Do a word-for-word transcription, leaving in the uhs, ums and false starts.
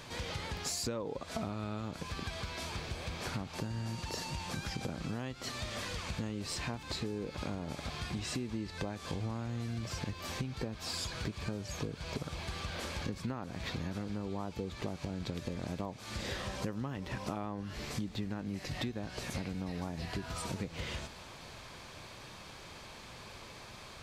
So, uh, cut that, looks about right. Now you have to, uh, you see these black lines, I think that's because the, the, it's not actually, I don't know why those black lines are there at all. Never mind, um, you do not need to do that, I don't know why I did this, okay.